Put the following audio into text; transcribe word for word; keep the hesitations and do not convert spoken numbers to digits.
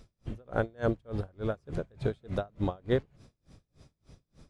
जर अन्याय आमच्यावर झालेला असेल तर त्याच्याविषयी दाद मागेल.